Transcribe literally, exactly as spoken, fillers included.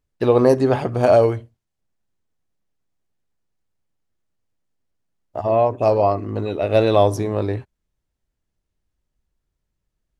الأغنية دي بحبها قوي. اه طبعا، من الأغاني العظيمة ليه.